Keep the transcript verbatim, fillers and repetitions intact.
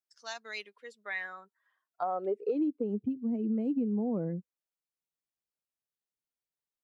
collaborator Chris Brown. Um, if anything, people hate Megan more.